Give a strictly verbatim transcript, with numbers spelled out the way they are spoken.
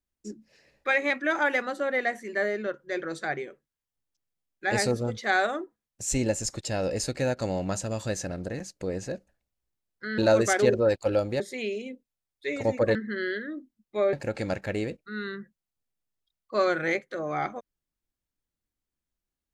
Por ejemplo, hablemos sobre la Silda del, Or- del Rosario. ¿Las has Esos son. escuchado? Sí, las he escuchado. Eso queda como más abajo de San Andrés, ¿puede ser? Mm, Lado por Barú. izquierdo de Colombia, Sí, sí, como sí. por el, Ujú, por, creo que Mar Caribe. mm, correcto, abajo.